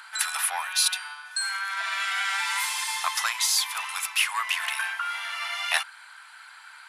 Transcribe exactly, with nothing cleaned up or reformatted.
through the forest. A place filled with pure beauty.